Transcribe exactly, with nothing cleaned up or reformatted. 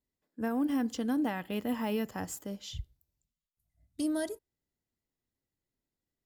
و اون همچنان در قید حیات هستش. بیماری